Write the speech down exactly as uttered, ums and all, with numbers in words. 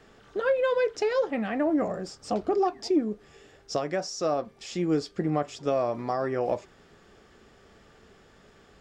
Now you know my tail, and I know yours, so good luck to you. So I guess uh, she was pretty much the Mario of...